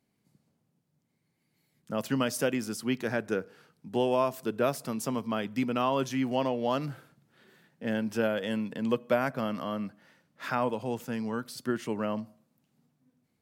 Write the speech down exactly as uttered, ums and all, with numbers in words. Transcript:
Now, through my studies this week, I had to blow off the dust on some of my Demonology one oh one and uh, and and look back on, on how the whole thing works, spiritual realm.